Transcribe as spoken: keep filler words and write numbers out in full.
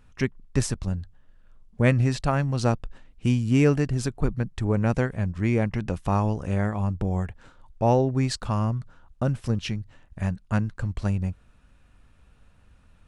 strict discipline. When his time was up, he yielded his equipment to another and re-entered the foul air on board, always calm, unflinching, and uncomplaining.